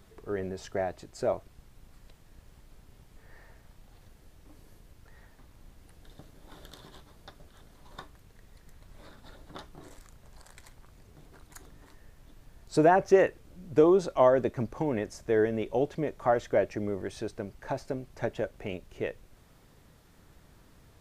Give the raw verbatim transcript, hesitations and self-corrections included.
or in the scratch itself. So that's it. Those are the components that are in the Ultimate Car Scratch Remover System Custom Touch-Up Paint Kit.